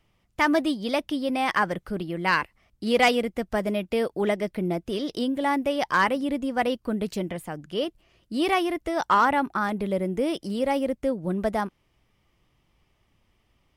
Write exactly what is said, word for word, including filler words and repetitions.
தமது இலக்கு என அவர் கூறியுள்ளார். ஈராயிரத்து பதினெட்டு உலக கிண்ணத்தில் இங்கிலாந்தை அரையிறுதி வரை கொண்டு சென்ற சவுத்கேட் ஈராயிரத்து ஆறாம் ஆண்டிலிருந்து ஈராயிரத்து ஒன்பதாம்